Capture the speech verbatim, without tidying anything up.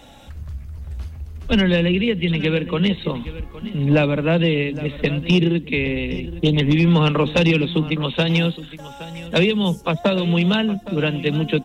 Bueno, la alegría tiene que ver con eso, la verdad de, de sentir que quienes vivimos en Rosario los últimos años habíamos pasado muy mal durante mucho